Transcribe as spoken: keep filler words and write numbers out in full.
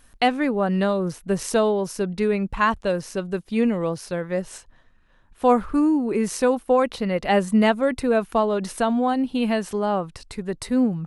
Everyone knows the soul-subduing pathos of the funeral service. For who is so fortunate as never to have followed someone he has loved to the tomb?